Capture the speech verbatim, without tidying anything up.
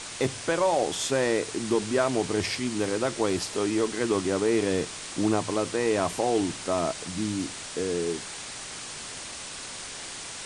E però, se dobbiamo prescindere da questo, io credo che avere una platea folta di eh,